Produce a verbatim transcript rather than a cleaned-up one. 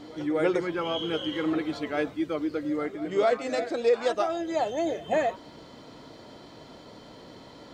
UIT में जब आपने अतिक्रमण की शिकायत की तो अभी तक यूआईटी ने यूआईटी ने एक्शन ले लिया था।